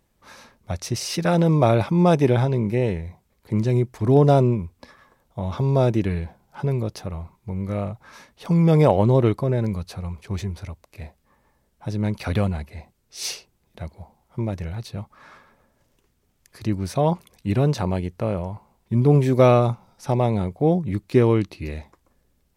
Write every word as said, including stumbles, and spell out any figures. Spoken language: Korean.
마치 시라는 말 한마디를 하는 게 굉장히 불온한 어, 한마디를 하는 것처럼, 뭔가 혁명의 언어를 꺼내는 것처럼 조심스럽게, 하지만 결연하게 시라고 한마디를 하죠. 그리고서 이런 자막이 떠요. 윤동주가 사망하고 육 개월 뒤에